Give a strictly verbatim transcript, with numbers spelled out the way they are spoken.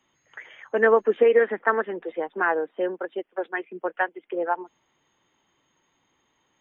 O novo Puxeiros estamos entusiasmados, é un proxecto dos máis importantes que levamos